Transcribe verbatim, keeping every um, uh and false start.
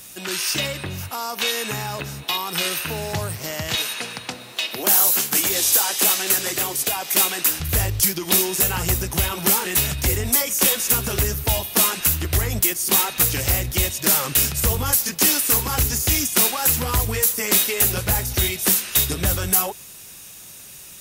in the shape of an L on her forehead. Well, the years start coming and they don't stop coming. Fed to the rules and I hit the ground running. Didn't make sense not to live for fun. Your brain gets smart but your head gets dumb. So much to do, so much to see. So what's wrong with taking the back streets? You'll never know.